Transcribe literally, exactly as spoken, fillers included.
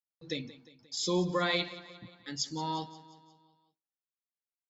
thing, so bright and small.